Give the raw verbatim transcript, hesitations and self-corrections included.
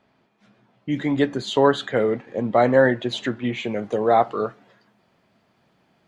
You can get the source code and binary distribution of the wrapper.